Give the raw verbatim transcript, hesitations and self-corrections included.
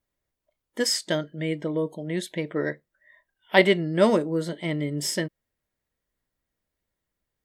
This stunt made the local newspaper. I didn't know it was an incense.